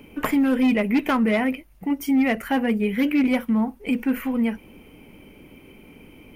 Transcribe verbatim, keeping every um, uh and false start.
L'imprimerie La Gutenberg continue à travailler régulièrement et peut fournir